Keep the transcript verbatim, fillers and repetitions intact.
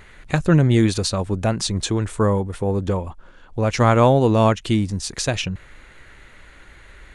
Catherine amused herself with dancing to and fro before the door, while I tried all the large keys in succession.